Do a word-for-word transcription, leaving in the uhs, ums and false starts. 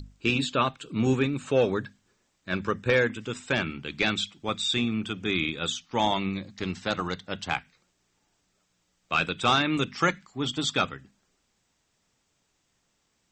He stopped moving forward and prepared to defend against what seemed to be a strong Confederate attack. By the time the trick was discovered,